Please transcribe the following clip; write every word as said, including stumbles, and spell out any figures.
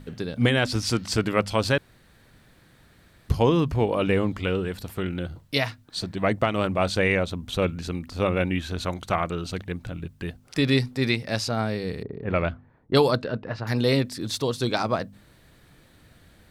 det der. Men altså, så, så det var trods alt prøvede på at lave en plade efterfølgende. Ja. Så det var ikke bare noget, han bare sagde, og så, så ligesom, så da en ny sæson startede, så glemte han lidt det. Det er det, det er det. Altså, øh... Eller hvad? Jo, og, og altså, han lagde et, et stort stykke arbejde